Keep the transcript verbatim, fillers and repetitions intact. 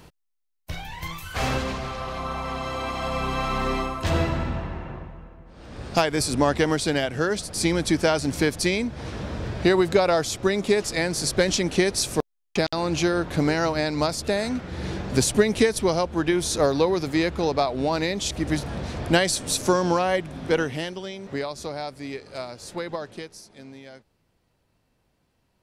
Hi, this is Mark Emerson at Hurst, SEMA two thousand fifteen. Here we've got our spring kits and suspension kits for Challenger, Camaro, and Mustang. The spring kits will help reduce or lower the vehicle about one inch, give you a nice firm ride, better handling. We also have the uh, sway bar kits in the uh